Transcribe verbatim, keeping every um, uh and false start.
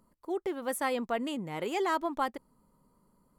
கூட்டு விவசாயம் பண்ணி நிறைய லாபம் பார்த்து